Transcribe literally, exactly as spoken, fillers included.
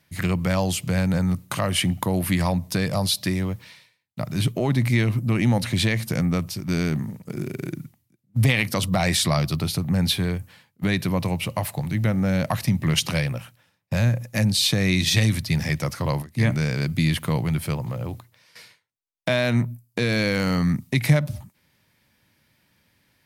rebels ben en kruising Covey hanteer. Nou, dat is ooit een keer door iemand gezegd en dat de, uh, werkt als bijsluiter. Dus dat mensen weten wat er op ze afkomt. Ik ben uh, achttien plus trainer. Hè? N C zeventien heet dat, geloof ik, ja. In de bioscoop, in de film ook. En uh, ik heb